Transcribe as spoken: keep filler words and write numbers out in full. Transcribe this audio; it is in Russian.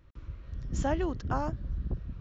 салют а